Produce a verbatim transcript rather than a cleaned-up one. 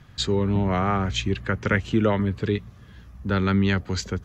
Sono a circa tre chilometri dalla mia postazione.